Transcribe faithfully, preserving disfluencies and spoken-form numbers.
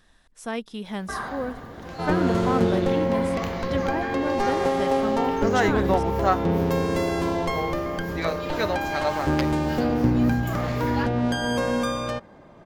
Psyche henceforth, frowned upon by Venus, derived no benefit from all her 현아 이거 너 charms. 못하. 어, 네가 키가 너무 작아서 안 돼.